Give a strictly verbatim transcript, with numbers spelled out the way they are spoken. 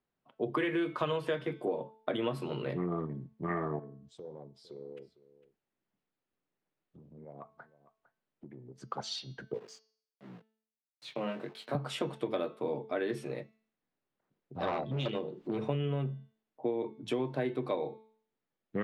遅れる可能性は結構ありますもんね。うん、うん、そうなんですよ。まあ、難しいところです。しかもなんか企画職とかだとあれですね。あの日本のこう状態とかを